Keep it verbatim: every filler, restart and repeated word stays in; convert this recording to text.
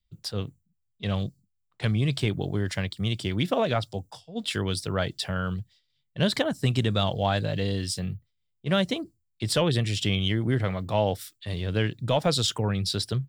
to, you know, communicate what we were trying to communicate. We felt like gospel culture was the right term. And I was kind of thinking about why that is. And, you know, I think it's always interesting. You, we were talking about golf. And, you know, there, golf has a scoring system.